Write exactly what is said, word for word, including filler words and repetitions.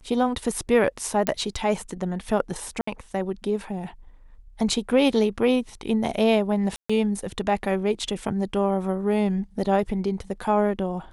She longed for spirits so that she tasted them and felt the strength they would give her, and she greedily breathed in the air when the fumes of tobacco reached her from the door of a room that opened into the corridor.